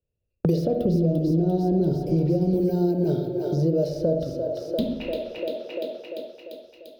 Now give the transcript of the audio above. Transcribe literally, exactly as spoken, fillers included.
Bisatu za munaana ebya munaana ziba ssatu.